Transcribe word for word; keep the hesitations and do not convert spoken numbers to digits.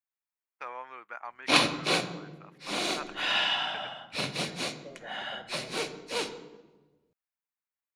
Tamamdır. Ben Amerika'da